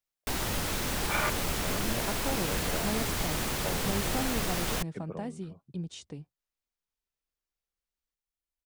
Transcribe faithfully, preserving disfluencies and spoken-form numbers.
Моя сталь, мои самые заветные фантазии и мечты.